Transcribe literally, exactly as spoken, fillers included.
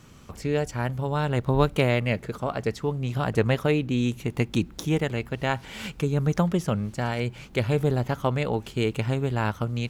เชื่อฉันเพราะว่าอะไรเพราะว่าแกเนี่ยคือเขาอาจจะช่วงนี้เขาอาจจะไม่ค่อยดีเศรษฐกิจเครียดอะไรก็ได้แกยังไม่ต้องไปสนใจแกให้เวลาถ้าเขาไม่โอเคแกให้เวลาเขานิด